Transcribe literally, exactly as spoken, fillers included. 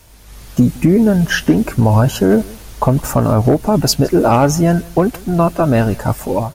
Die Dünen-Stinkmorchel kommt von Europa bis Mittelasien und in Nordamerika vor.